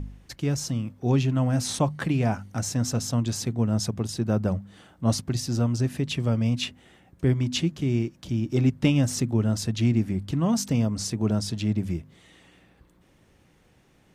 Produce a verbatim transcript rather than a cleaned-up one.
que, assim, hoje não é só criar a sensação de segurança para o cidadão. Nós precisamos efetivamente permitir que, que ele tenha segurança de ir e vir, que nós tenhamos segurança de ir e vir.